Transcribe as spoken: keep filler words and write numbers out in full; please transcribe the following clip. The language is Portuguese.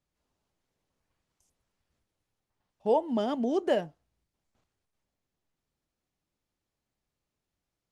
Romã muda?